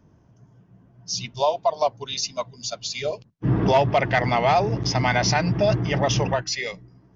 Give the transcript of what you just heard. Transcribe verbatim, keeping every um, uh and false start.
Si plou per la Puríssima Concepció, plou per Carnaval, Setmana Santa i Resurrecció.